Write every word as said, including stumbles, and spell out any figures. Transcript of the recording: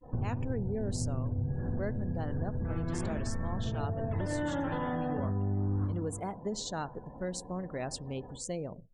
After a year or so, Bergman got enough money to start a small shop in Brewster Street, New York, and it was at this shop that the first phonographs were made for sale.